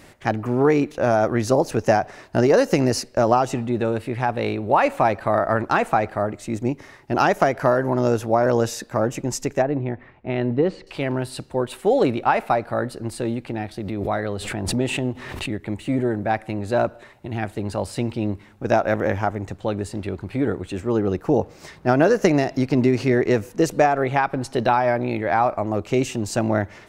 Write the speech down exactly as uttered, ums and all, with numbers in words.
had great uh, results with that. Now the other thing this allows you to do though, if you have a Wi-Fi card, or an iFi card, excuse me, an iFi card, one of those wireless cards, you can stick that in here, and this camera supports fully the iFi cards, and so you can actually do wireless transmission to your computer and back things up and have things all syncing without ever having to plug this into a computer, which is really, really cool. Now another thing that you can do here, if this battery happens to die on you, you're out on location somewhere,